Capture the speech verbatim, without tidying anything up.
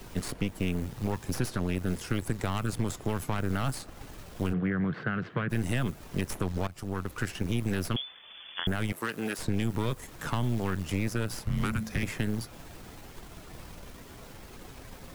in speaking more consistently than the truth that God is most glorified in us when we are most satisfied in Him. It's the watchword of Christian hedonism. Now you've written this new book, Come Lord Jesus, Meditations.